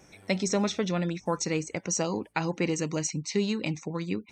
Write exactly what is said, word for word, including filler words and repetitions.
Thank you so much for joining me for today's episode. I hope it is a blessing to you and for you.